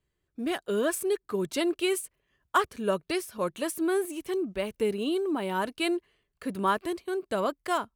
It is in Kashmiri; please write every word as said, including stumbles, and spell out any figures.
مےٚ ٲس نہٕ کوچین کس اتھ لۄکٹس ہوٹلس منٛز یتھین بہترین معیار کٮ۪ن خدماتن ہنٛد توقع۔